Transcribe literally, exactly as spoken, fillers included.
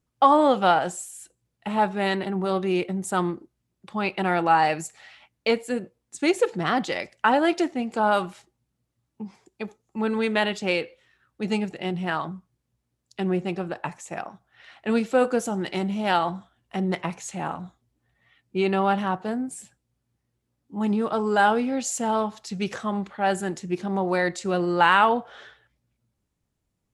All of us have been and will be in some point in our lives. It's a space of magic. I like to think of if when we meditate, we think of the inhale and we think of the exhale, and we focus on the inhale and the exhale. You know what happens? When you allow yourself to become present, to become aware, to allow